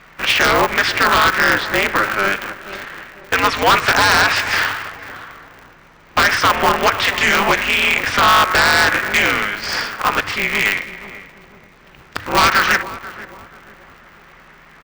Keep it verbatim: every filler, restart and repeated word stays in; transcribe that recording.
The show Mister Rogers' Neighborhood, and was once asked by someone what to do when he saw bad news on the T V. Rogers replied,